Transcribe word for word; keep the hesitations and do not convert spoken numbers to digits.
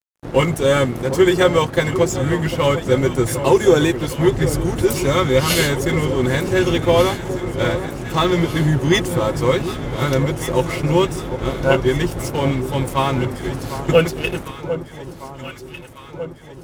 Und ähm, natürlich haben wir auch keine Kosten und Mühen geschaut, damit das Audioerlebnis möglichst gut ist. Ja? Wir haben ja jetzt hier nur so einen Handheld-Rekorder. Äh, fahren wir mit einem Hybridfahrzeug, ja, damit es auch schnurrt, ja, und ihr nichts von, vom Fahren mitkriegt. Und, und, und, und,